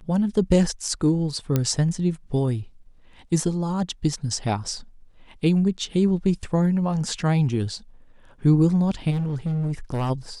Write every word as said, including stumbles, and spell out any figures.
One of the best schools for a sensitive boy is a large business house, in which he will be thrown among strangers who will not handle him with gloves